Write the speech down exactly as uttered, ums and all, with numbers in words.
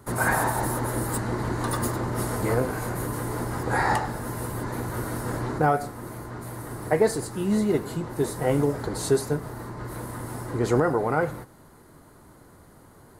Again. Now it's, I guess it's easy to keep this angle consistent because remember when I